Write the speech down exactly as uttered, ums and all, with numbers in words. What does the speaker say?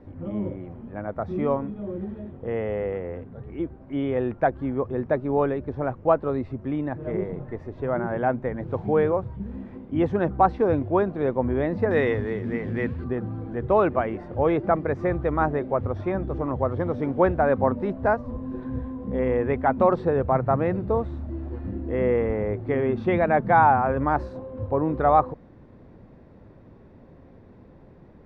y la natación eh, y, y el taqui, el taqui volley, que son las cuatro disciplinas que, que se llevan adelante en estos Juegos. Y es un espacio de encuentro y de convivencia de, de, de, de, de, de todo el país. Hoy están presentes más de cuatrocientos, son unos cuatrocientos cincuenta deportistas eh, de catorce departamentos eh, que llegan acá además por un trabajo